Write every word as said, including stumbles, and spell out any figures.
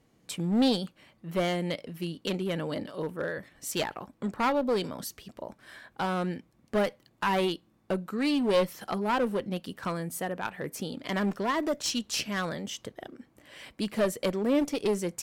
to me than the Indiana win over Seattle, and probably most people. Um, but I agree with a lot of what Nicki Collen said about her team, and I'm glad that she challenged them, because Atlanta is a